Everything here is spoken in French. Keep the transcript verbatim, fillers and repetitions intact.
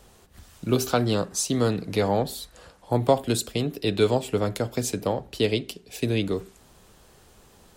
L'Australien Simon Gerrans remporte le sprint et devance le vainqueur précédent, Pierrick Fédrigo.